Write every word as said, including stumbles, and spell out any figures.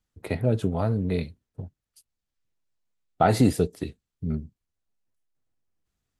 이렇게 해가지고 하는 게 또 맛이 있었지. 음.